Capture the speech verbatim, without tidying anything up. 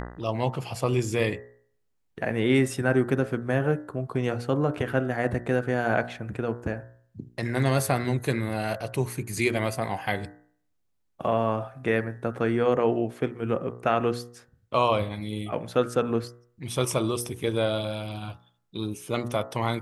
لو موقف حصل لي ازاي؟ يعني ايه سيناريو كده في دماغك ممكن يحصل لك يخلي حياتك كده فيها اكشن كده وبتاع؟ ان انا مثلا ممكن اتوه في جزيرة مثلا او حاجة. اه جامد، ده طيارة وفيلم لو... بتاع لوست اه يعني او مسلسل لوست. مسلسل لوست كده، الافلام بتاعت توم هانكس